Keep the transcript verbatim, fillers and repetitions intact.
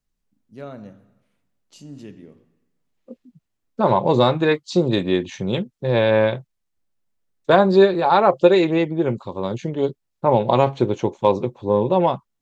Yani Çince diyor. Tamam, o zaman direkt Çince diye düşüneyim. Ee, bence ya Arapları eleyebilirim kafadan. Çünkü tamam, Arapça da çok fazla kullanıldı ama